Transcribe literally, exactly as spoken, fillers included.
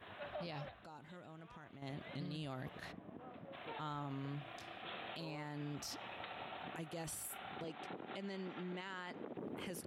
Yeah. Got her own apartment in New York. Um, and I guess like, and then Matt has